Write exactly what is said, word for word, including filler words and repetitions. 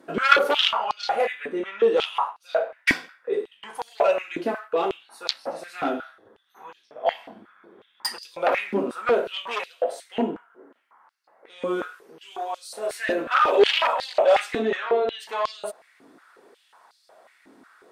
Du är fan hålla helvete i min nya hatt. Du får ha den under kappan. Så, så, så, så här. Ja. Men så kommer jag in på den. Så möter de Peter Osborn. Och då så säger de, åh, åh, åh, där ska ni, och ni ska